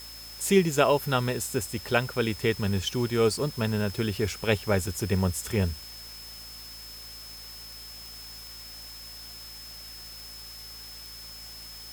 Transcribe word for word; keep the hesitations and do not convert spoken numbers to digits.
Ziel dieser Aufnahme ist es, die Klangqualität meines Studios und meine natürliche Sprechweise zu demonstrieren.